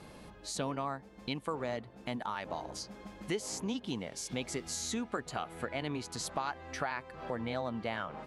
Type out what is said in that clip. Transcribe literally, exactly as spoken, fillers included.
sonar, infrared, and eyeballs. This sneakiness makes it super tough for enemies to spot, track, or nail them down.